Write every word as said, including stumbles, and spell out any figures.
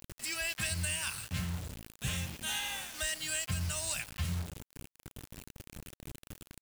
If you ain't been there, been there, man, you ain't been nowhere.